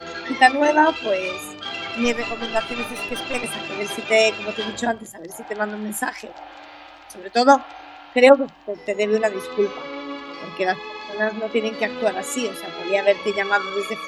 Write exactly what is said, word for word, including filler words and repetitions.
cita nueva, pues mi recomendación es que esperes a que ver si te, como te he dicho antes, a ver si te mando un mensaje. Sobre todo, creo que te debe una disculpa, porque las personas no tienen que actuar así, o sea, podría haberte llamado desde